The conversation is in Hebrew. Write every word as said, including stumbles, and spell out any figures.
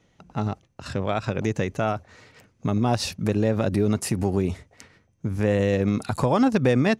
החברה החרדית הייתה ממש בלב הדיון הציבורי. והקורונה זה באמת